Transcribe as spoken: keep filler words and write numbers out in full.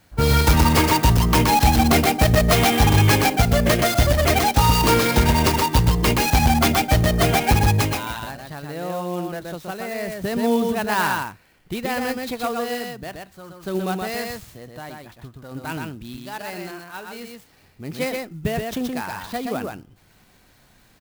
Arratsaldeon bertsozale, zemuz gara. Tira hemen txekaude bertzortzeun batez, eta ikasturte honetan bigarren aldiz, mentxe bertxinka saioan.